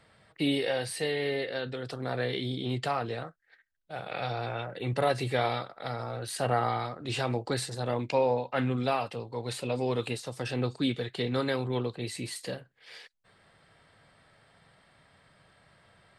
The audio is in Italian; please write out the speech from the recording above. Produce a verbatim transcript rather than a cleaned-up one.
Sì, eh, se eh, dovrei tornare i- in Italia, eh, in pratica eh, sarà, diciamo, questo sarà un po' annullato con questo lavoro che sto facendo qui perché non è un ruolo che esiste.